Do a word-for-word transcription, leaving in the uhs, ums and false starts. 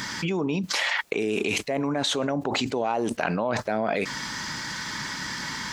Uyuni eh, está en una zona un poquito alta, ¿no? Está... Eh,